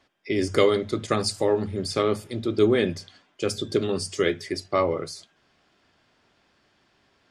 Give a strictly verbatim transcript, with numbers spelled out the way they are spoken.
He is going to transform himself into the wind just to demonstrate his powers.